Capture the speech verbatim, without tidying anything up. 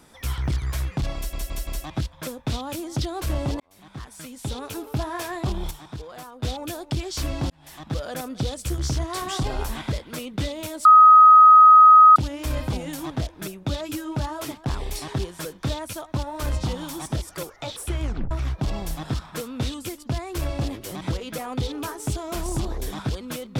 The party's jumping, I see something fine. Boy, I wanna kiss you, but I'm just too shy. Let me dance with you. Let me wear you out. Here's a glass of orange juice. Let's go exit. The music's banging way down in my soul. When you're